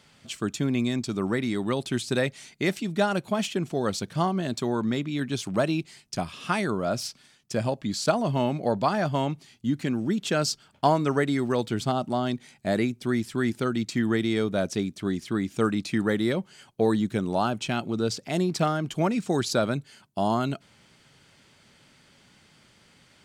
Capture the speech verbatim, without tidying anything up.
For tuning in to the Radio Realtors today. If you've got a question for us, a comment, or maybe you're just ready to hire us to help you sell a home or buy a home, you can reach us on the Radio Realtors hotline at eight three three, three two, radio. That's eight three three, three two, radio. Or you can live chat with us anytime, twenty-four seven on